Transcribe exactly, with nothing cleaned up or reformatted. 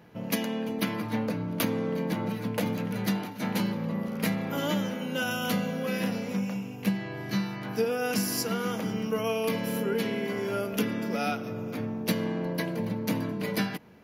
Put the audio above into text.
On our way, the sun broke free of the clouds.